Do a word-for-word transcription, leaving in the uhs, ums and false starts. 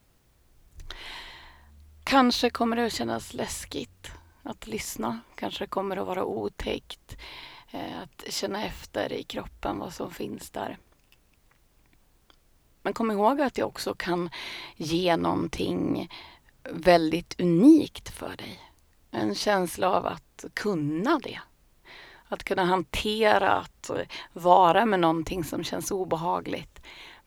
Kanske kommer det att kännas läskigt att lyssna. Kanske kommer det att vara otäckt. Att känna efter i kroppen vad som finns där. Men kom ihåg att jag också kan ge någonting väldigt unikt för dig. En känsla av att kunna det. Att kunna hantera, att vara med någonting som känns obehagligt.